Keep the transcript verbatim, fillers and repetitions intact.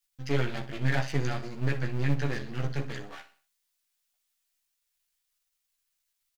convirtió en la primera ciudad independiente del norte peruano.